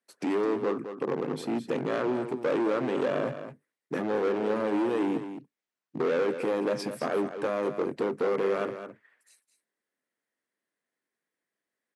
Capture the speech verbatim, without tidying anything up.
tío, por, por lo menos si tenga alguien que pueda ayudarme ya, déjame ver mi hoja de vida y voy a ver qué le hace falta, de pronto puedo agregar